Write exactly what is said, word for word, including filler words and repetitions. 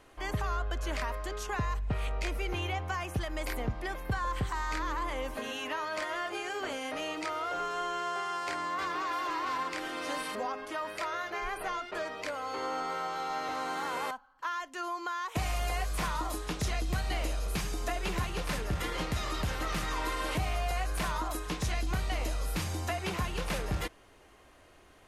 It's hard, but you have to try. If you need advice, let me simplify. If he don't love you anymore, just walk your fine ass out the door. I do my head talk, check my nails. Baby, how you feeling? Head talk, check my nails. Baby, how you feeling?